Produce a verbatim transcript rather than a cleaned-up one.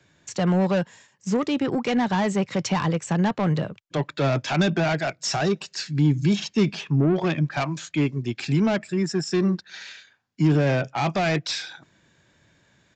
der Moore, so D B U-Generalsekretär Alexander Bonde. Doktor Tanneberger zeigt, wie wichtig Moore im Kampf gegen die Klimakrise sind. Ihre Arbeit